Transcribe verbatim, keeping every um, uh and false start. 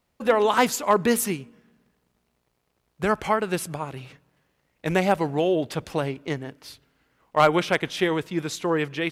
Their lives are busy. They're a part of this body, and they have a role to play in it. Or I wish I could share with you the story of Jason.